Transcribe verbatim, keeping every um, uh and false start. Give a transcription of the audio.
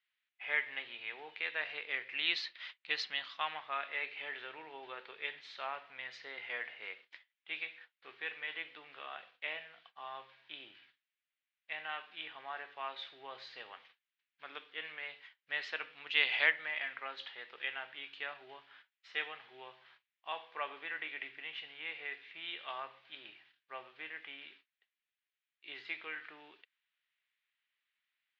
Head नहीं है। वो कहता है एटलीस्ट कि इसमें खामखा एक हेड ज़रूर होगा, तो इन सात में से हेड है। ठीक है, तो फिर मैं लिख दूंगा N of E. N of ई हमारे पास हुआ सेवन, मतलब इनमें मैं सिर्फ मुझे हेड में इंटरेस्ट है, तो एन ऑफ ई क्या हुआ, सेवन हुआ। अब प्रोबेबिलिटी की डिफिनीशन ये है, फी of E probability is equal to